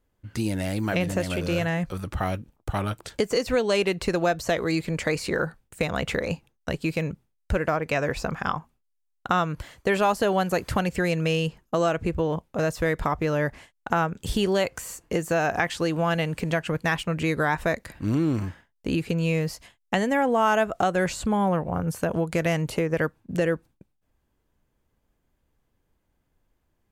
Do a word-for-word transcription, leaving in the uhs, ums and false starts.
D N A might Ancestry be the name D N A of the, of the prod, product. It's it's related to the website where you can trace your family tree. Like you can put it all together somehow. Um, there's also ones like twenty-three and me. A lot of people, oh, that's very popular. Um, Helix is uh, actually one in conjunction with National Geographic mm. that you can use. And then there are a lot of other smaller ones that we'll get into that are that are